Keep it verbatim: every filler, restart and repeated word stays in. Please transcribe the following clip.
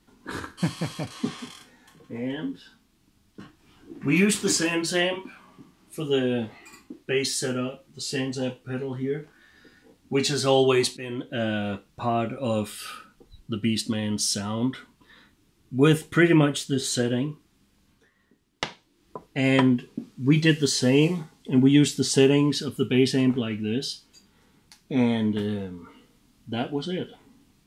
And we used the SansAmp for the bass setup, the SansAmp pedal here, which has always been a part of the Beastman's sound with pretty much this setting. And we did the same, and we used the settings of the bass amp like this, and um, that was it.